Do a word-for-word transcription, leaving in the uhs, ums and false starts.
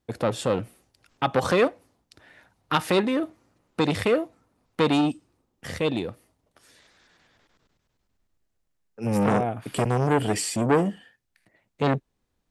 Respecto al Sol. Apogeo, afelio, perigeo, perigelio. No, Está ¿qué nombre recibe? el